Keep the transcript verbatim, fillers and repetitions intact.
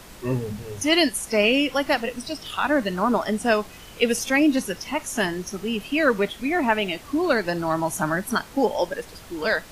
Mm-hmm. Didn't stay like that, but it was just hotter than normal. And so it was strange as a Texan to leave here, which we are having a cooler than normal summer. It's not cool, but it's just cooler.